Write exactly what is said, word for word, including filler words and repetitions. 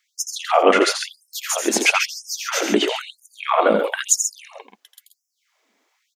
literarisches wissenschaftliche Veröffentlichungen und